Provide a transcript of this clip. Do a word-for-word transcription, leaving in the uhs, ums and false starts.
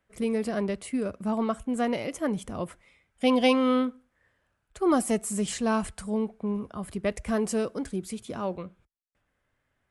klingelte an der Tür. Warum machten seine Eltern nicht auf? Ring, ring! Thomas setzte sich schlaftrunken auf die Bettkante und rieb sich die Augen.